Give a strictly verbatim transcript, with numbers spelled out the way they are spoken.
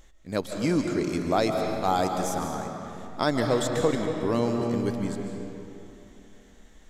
and helps you create life by design. I'm your host, Cody McBroom, and with me is